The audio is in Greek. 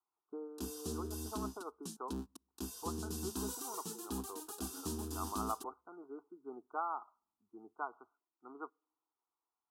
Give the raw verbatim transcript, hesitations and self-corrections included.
Και εγώ γιατί θα μας ρωτήσω πώς ήταν η ζωή, όχι μόνο πριν από το πετρελαιό πρόγραμμα, αλλά πώς ήταν η ζωή σου γενικά, γενικά, ίσως, νομίζω